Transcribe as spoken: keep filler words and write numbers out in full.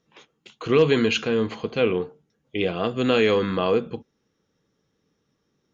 "Królowie mieszkają w hotelu, ja wynająłem mały pok..."